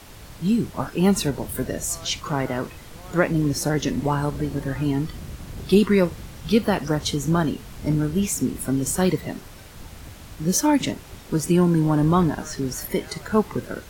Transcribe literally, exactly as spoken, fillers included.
"You are answerable for this," she cried out, threatening the sergeant wildly with her hand. "Gabriel, give that wretch his money, and release me from the sight of him." The sergeant was the only one among us who was fit to cope with her,